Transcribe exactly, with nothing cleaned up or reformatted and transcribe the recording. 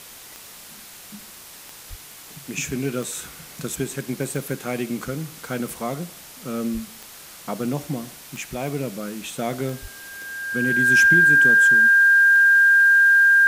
Ich finde, dass, dass wir es hätten besser verteidigen können, keine Frage. Ähm, aber nochmal, ich bleibe dabei. Ich sage, wenn er diese Spielsituation...